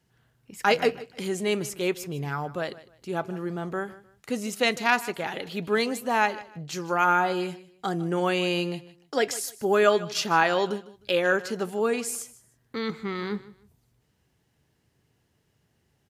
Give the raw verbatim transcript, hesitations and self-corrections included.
I, I his name escapes me now, but do you happen to remember? Because he's fantastic at it. He brings that dry, annoying, like spoiled child air to the voice. Mm-hmm.